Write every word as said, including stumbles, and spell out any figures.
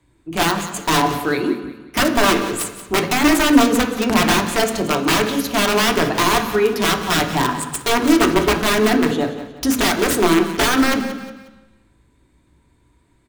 Guests ad-free? Good news! With Amazon Music, you have access to the largest catalog of ad-free top podcasts, including with your Prime membership. To start listening, download